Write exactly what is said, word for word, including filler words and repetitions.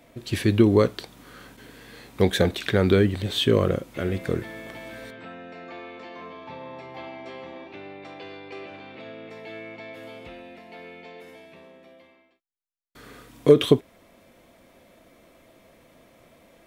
qui fait deux watts. Donc c'est un petit clin d'œil bien sûr à l'école. Autre